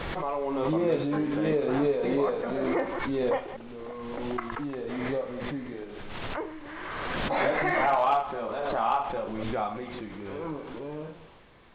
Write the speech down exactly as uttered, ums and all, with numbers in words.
I don't want to know. Yeah, dude, yeah, yeah, yeah, yeah, yeah. Yeah, you got me too good. That's how I felt. That's how I felt when you got me too good.